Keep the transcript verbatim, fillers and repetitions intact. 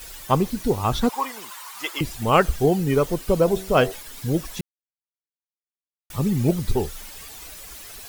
আমি কিন্তু আশা করিনি যে এই স্মার্ট হোম নিরাপত্তা ব্যবস্থায় মুখ। আমি মুগ্ধ।